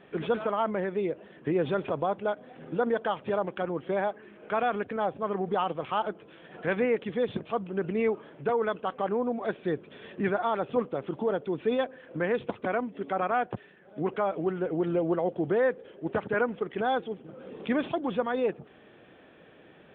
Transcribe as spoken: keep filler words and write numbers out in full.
الجلسة العامة هذه هي جلسة باطلة، لم يقع احترام القانون فيها، قرار الكناس نضربوا بعرض الحائط. هذه كيفاش تحب نبنيو دولة بتاع قانون ومؤسسات؟ إذا أعلى سلطة في الكرة التونسية ماهيش تحترم في قرارات والعقوبات وتحترم في الكناس، كيفاش تحبوا الجمعيات؟